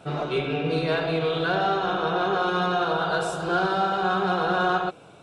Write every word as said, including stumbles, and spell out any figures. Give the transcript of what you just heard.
إن هي إلا